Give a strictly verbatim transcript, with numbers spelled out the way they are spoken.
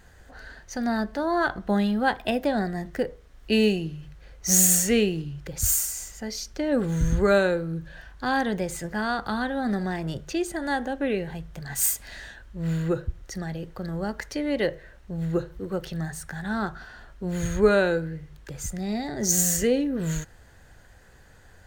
その後は母音はえではなく E、Z です。そして row、R ですが アール 音の前に小さな W 入ってます。w、つまりこの上唇 w 動きますから row ですね。ゼロ